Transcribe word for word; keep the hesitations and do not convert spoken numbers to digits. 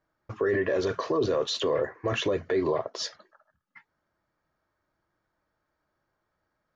Operated as a closeout store, much like Big Lots.